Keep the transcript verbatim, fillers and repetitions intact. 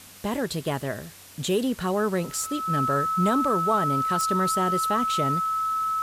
better together. J D Power ranks Sleep Number number one in customer satisfaction